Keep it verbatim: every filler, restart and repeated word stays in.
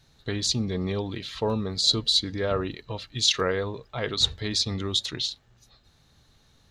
based in the newly formed subsidiary of Israel Aerospace Industries.